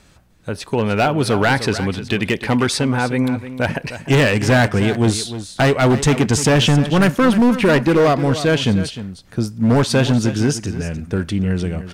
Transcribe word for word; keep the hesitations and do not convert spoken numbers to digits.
That's cool. Now that was a rack system. Did it get cumbersome having that? Yeah, exactly. It was. I, I would take it to sessions. When I first moved here, I did a lot more sessions because more sessions existed then, thirteen years ago.